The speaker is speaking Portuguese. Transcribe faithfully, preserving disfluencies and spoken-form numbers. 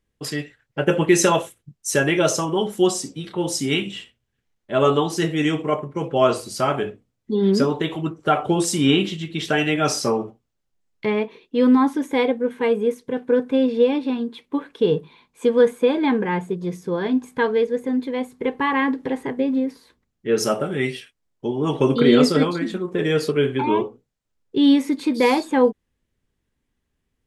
Sim. Até porque se ela, se a negação não fosse inconsciente, ela não serviria o próprio propósito, sabe? Você Sim. não tem como estar consciente de que está em negação. É, e o nosso cérebro faz isso para proteger a gente. Por quê? Se você lembrasse disso antes, talvez você não tivesse preparado para saber disso. Exatamente. Quando, não, quando E criança, eu isso te, realmente não teria sobrevivido, é, não. e isso te desse